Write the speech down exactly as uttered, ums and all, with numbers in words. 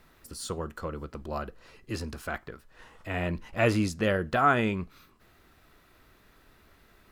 the sword coated with the blood isn't effective. And as he's there dying,